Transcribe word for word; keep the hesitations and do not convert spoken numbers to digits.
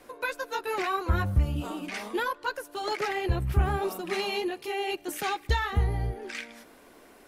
Brush the fuck around my feet. No pockets full of grain of crumbs, the winner cake, the soft